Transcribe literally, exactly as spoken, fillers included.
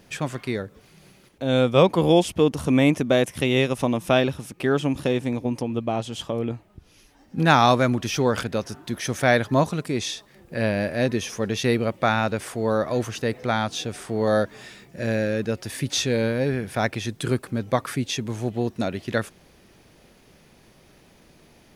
van verkeer. Uh, welke rol speelt de gemeente bij het creëren van een veilige verkeersomgeving rondom de basisscholen? Nou, wij moeten zorgen dat het natuurlijk zo veilig mogelijk is. Uh, hè, dus voor de zebrapaden, voor oversteekplaatsen, voor uh, dat de fietsen, hè, vaak is het druk met bakfietsen bijvoorbeeld, nou dat je daar